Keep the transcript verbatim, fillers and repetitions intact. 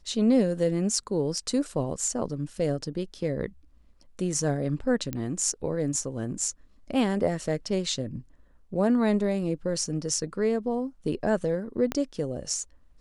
She knew that in schools two faults seldom fail to be cured. These are impertinence, or insolence, and affectation, one rendering a person disagreeable, the other ridiculous.